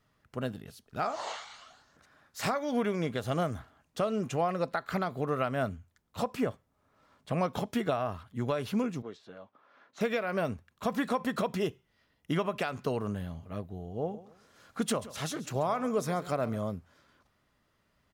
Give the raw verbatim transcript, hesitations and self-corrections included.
보내드리겠습니다. 사구구육님께서는 전 좋아하는 거 딱 하나 고르라면 커피요. 정말 커피가 육아에 힘을 주고 있어요. 세 개라면 커피 커피 커피 이거밖에 안 떠오르네요 라고. 그쵸? 사실 좋아하는 거 생각하라면